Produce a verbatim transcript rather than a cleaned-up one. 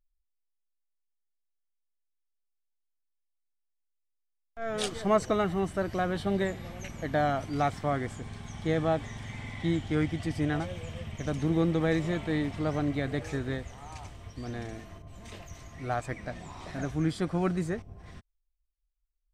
সমাজ কল্যাণ সংস্থার ক্লাবের সঙ্গে এটা লাশ পাওয়া গেছে, কে বা কি কেউ কিছু চিনে না, এটা দুর্গন্ধ বাইরেছে। তো এই ক্লাবান গিয়া দেখছে যে মানে লাশ একটা, এটা পুলিশকে খবর দিছে।